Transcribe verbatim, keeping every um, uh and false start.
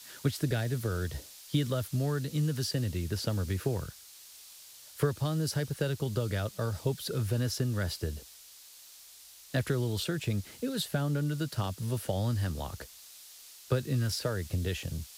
which the guide averred he had left moored in the vicinity the summer before. For upon this hypothetical dugout our hopes of venison rested. After a little searching, it was found under the top of a fallen hemlock, but in a sorry condition,